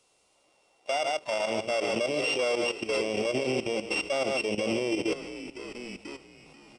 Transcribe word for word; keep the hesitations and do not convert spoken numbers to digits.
Capcom has many shows showing women's expansion in media.